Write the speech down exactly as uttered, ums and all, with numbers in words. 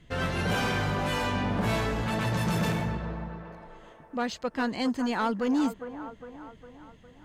Başbakan Anthony Albanese